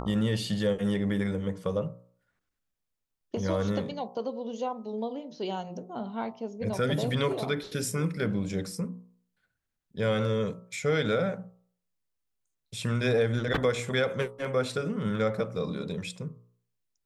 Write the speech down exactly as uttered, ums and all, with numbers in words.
Yeni yaşayacağın yeri belirlemek falan. E sonuçta bir Yani noktada bulacağım, bulmalıyım yani, değil mi? Herkes bir e, tabii noktada ki bir yapıyor. noktada kesinlikle bulacaksın. Yani şöyle, şimdi evlere başvuru yapmaya başladın mı? Mülakatla alıyor demiştin.